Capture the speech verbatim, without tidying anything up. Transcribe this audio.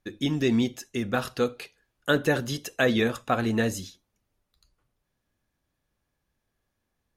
Le Hindemith et Bartók, interdites ailleurs par les nazis.